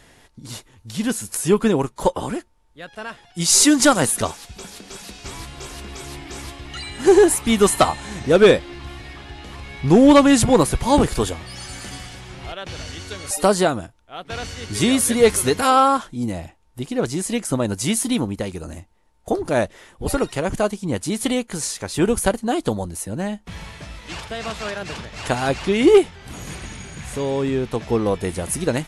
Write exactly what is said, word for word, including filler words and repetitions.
ギルス強くね俺こ、あれやったな。一瞬じゃないですか。スピードスター。やべえ。ノーダメージボーナスでパーフェクトじゃん。スタジアム。ジースリーエックス 出たー。いいね。できれば ジースリーエックス の前の ジースリー も見たいけどね。今回、おそらくキャラクター的には ジースリーエックス しか収録されてないと思うんですよね。行きたい場所を選んでくれ。かっこいい。そういうところで、じゃあ次だね。